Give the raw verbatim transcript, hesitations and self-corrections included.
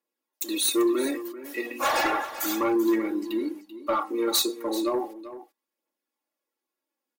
du sommet et Manuel dit, parvient cependant